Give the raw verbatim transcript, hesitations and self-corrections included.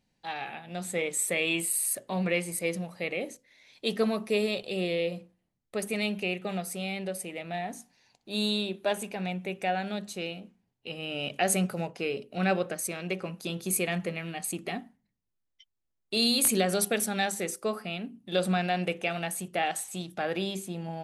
a, no sé, seis hombres y seis mujeres, y como que eh, pues tienen que ir conociéndose y demás, y básicamente cada noche eh, hacen como que una votación de con quién quisieran tener una cita. Y si las dos personas se escogen, los mandan de que a una cita así padrísimo